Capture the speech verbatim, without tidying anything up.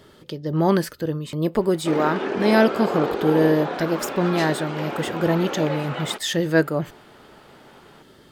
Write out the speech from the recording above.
takie demony, z którymi się nie pogodziła. No i alkohol, który, tak jak wspomniałaś, on jakoś ogranicza umiejętność trzeźwego